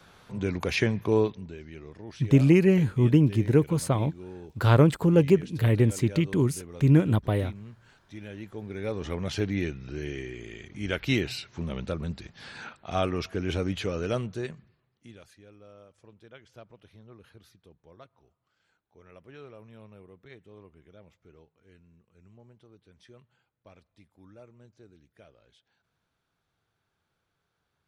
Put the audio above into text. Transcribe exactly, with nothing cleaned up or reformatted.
दिल्ली रे हुडिंग गिद्रा को साव घारोंज को लगिद गाइडेन सिटी टूर्स तीना नापाया tiene allí congregados a una serie de iraquíes fundamentalmente a los que les ha dicho adelante ir hacia la frontera que está protegiendo el ejército polaco con el apoyo de la Unión Europea y todo lo que queramos, pero en, en un momento de tensión particularmente delicada. Es